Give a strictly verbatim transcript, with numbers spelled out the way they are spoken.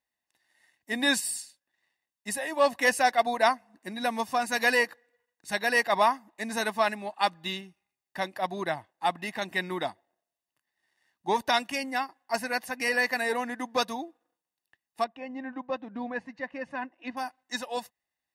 Innis isa dhiba of keessaa qabuudha. Inni lammaffaan sagalee sagalee qaba. Inni sadaffaan immoo abdii kan qabuudha. Abdii kan kennuudha. Gooftaan keenya asirratti sagalee kana yeroo inni dubbatu, fakkeenyi inni dubbatu duumessicha keessaan ifa isa of